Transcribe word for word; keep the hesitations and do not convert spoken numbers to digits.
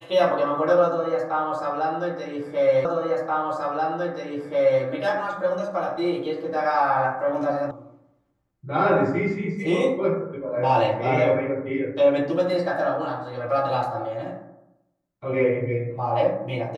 Mira, porque me acuerdo que el otro día estábamos hablando y te dije, el otro día estábamos hablando y te dije, mira, unas preguntas para ti, ¿quieres que te haga las preguntas? Dale, sí, sí, sí. ¿Sí? Pues, vale, vale. Pero tú me tienes que hacer algunas, así que prepáratelas también, ¿eh? Ok, ok. Vale, mira.